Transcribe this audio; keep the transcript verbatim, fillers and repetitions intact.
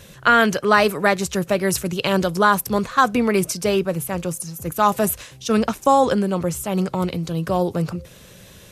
And live register figures for the end of last month have been released today by the Central Statistics Office, showing a fall in the numbers signing on in Donegal when compared